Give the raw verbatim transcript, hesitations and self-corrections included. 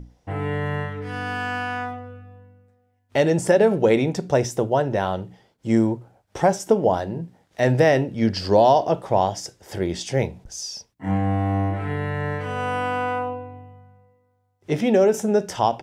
And instead of waiting to place the one down, you press the one and then you draw across three strings. If you notice in the top